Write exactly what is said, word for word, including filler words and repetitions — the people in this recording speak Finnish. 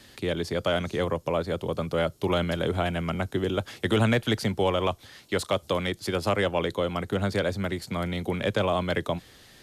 kielisiä tai ainakin eurooppalaisia tuotantoja tulee meille yhä enemmän näkyvillä. Ja kyllähän Netflixin puolella, jos katsoo niitä, sitä sarjavalikoimaa, niin kyllähän siellä esimerkiksi noin niin kuin Etelä-Amerikan